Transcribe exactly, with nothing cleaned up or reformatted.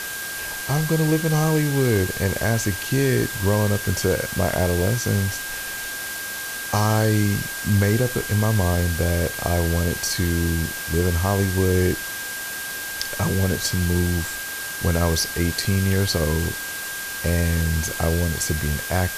I'm going to live in Hollywood. And as a kid growing up into my adolescence, I made up in my mind that I wanted to live in Hollywood. I wanted to move when I was eighteen years old, and I wanted to be an actor.